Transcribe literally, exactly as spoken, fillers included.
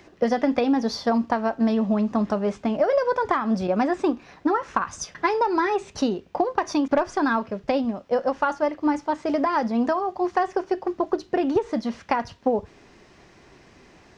Eu já tentei, mas o chão tava meio ruim, então talvez tenha... Eu ainda vou tentar um dia, mas assim, não é fácil. Ainda mais que, com o patins profissional que eu tenho, eu, eu faço ele com mais facilidade. Então eu confesso que eu fico com um pouco de preguiça de ficar, tipo...